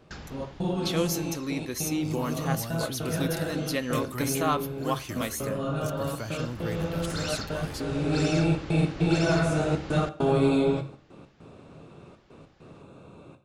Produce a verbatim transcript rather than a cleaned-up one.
Chosen to lead the Seaborne Task Force was Lieutenant General Gustav Wachtmeister. With professional-grade industrial supplies.